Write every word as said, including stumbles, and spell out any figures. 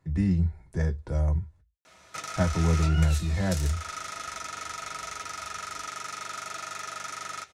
be that um, type of weather we might be having.